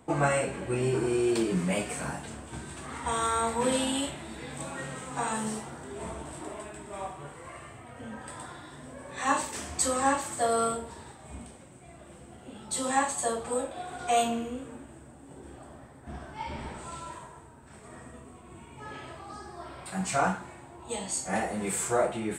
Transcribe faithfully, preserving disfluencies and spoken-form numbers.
How might we make that? Uh, we um, have to have the to have the boot and and try. Yes. Right, and you fry. Do you